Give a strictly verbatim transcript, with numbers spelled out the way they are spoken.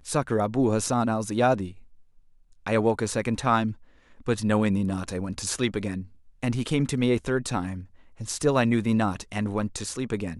Succor Abu Hassan al-Ziyadi. I awoke a second time, but knowing thee not I went to sleep again. And he came to me a third time, and still I knew thee not, and went to sleep again.